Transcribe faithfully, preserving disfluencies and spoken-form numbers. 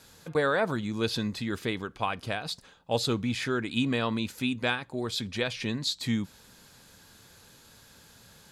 wherever you listen to your favorite podcast. Also, be sure to email me feedback or suggestions to